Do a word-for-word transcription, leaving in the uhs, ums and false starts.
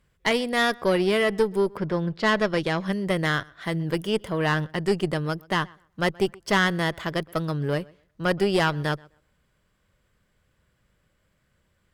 ꯑꯩꯅ ꯀꯣꯔꯤꯌꯔ ꯑꯗꯨꯕꯨ ꯈꯨꯗꯣꯡꯆꯥꯗꯕ ꯌꯥꯎꯍꯟꯗꯅ ꯍꯟꯕꯒꯤ ꯊꯧꯔꯥꯡ ꯑꯗꯨꯒꯤꯗꯃꯛꯇ ꯃꯇꯤꯛ ꯆꯥꯅ ꯊꯥꯒꯠꯄ ꯉꯝꯂꯣꯏ, ꯃꯗꯨ ꯌꯥꯝꯅ